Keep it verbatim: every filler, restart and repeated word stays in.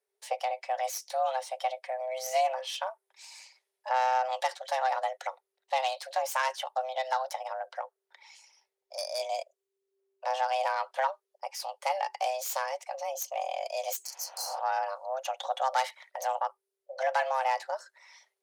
On a fait quelques restos, on a fait quelques musées, machin. Euh, mon père tout le temps il regardait le plan. Enfin, il, tout le temps il s'arrête au milieu de la route et regarde le plan. Et il est... Ben, genre il a un plan avec son tel et il s'arrête comme ça, il se met, il est sur euh, la route, sur le trottoir, bref, des endroits globalement aléatoires.